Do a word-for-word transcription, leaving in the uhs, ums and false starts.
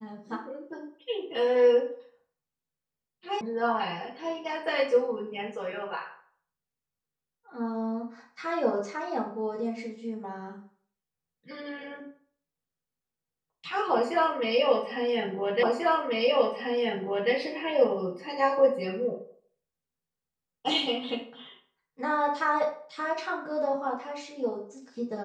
好，呃，不知道哎，他应该在九五年左右吧？嗯，他有参演过电视剧吗？嗯，他好像没有参演过，但好像没有参演过，但是他有参加过节目。那他他唱歌的话，他是有自己的